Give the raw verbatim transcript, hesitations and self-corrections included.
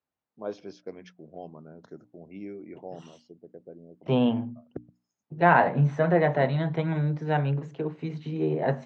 Mais especificamente com Roma, né, com Rio e Roma, Santa Catarina. Sim. Cara, em Santa Catarina tenho muitos amigos que eu fiz de, assim